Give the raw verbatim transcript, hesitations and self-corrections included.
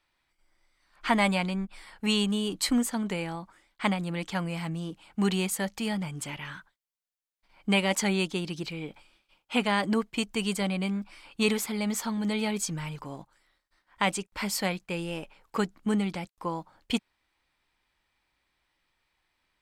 하나냐는 위인이 충성되어 하나님을 경외함이 무리에서 뛰어난 자라. 내가 저희에게 이르기를 해가 높이 뜨기 전에는 예루살렘 성문을 열지 말고 아직 파수할 때에 곧 문을 닫고 빛